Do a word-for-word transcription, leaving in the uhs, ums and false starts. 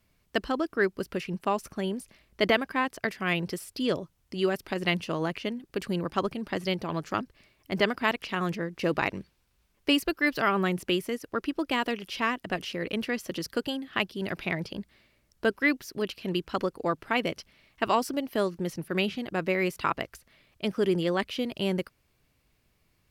The public group was pushing false claims that Democrats are trying to steal the U S presidential election between Republican President Donald Trump and Democratic challenger Joe Biden. Facebook groups are online spaces where people gather to chat about shared interests such as cooking, hiking, or parenting. But groups, which can be public or private, have also been filled with misinformation about various topics, including the election and the